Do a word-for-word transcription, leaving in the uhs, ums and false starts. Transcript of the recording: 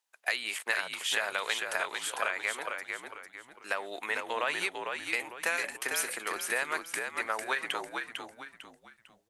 اي خناقه تخشها لو انت مصارع جامد، لو من قريب انت تمسك اللي قدامك تموته